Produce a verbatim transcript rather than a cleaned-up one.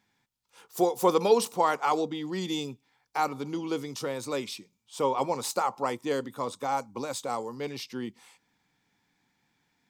For, for the most part, I will be reading out of the New Living Translation. So I want to stop right there because God blessed our ministry